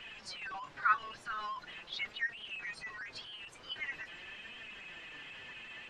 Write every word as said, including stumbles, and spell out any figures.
to problem solve, shift your behaviors and routines, even if it's